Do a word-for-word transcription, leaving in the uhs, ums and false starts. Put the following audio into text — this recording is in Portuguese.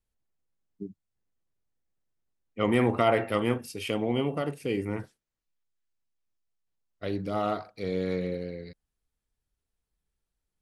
É o mesmo cara, é o mesmo, você chamou o mesmo cara que fez, né? Aí dá. é,